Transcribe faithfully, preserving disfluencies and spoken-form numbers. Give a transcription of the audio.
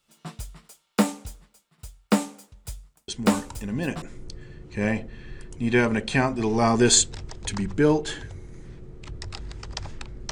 More in a minute. Okay, need to have an account that allow this to be built.